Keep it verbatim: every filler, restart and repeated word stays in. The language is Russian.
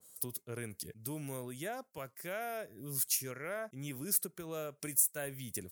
тут рынке. Думал я, пока вчера не выступила представитель